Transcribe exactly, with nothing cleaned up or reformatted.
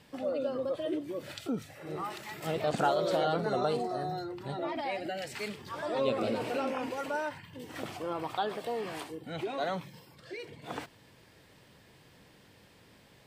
Ay, ito frakan sa lamay. Eh, betul sa skin. Iya, benar. Wala bakal to. Tanong.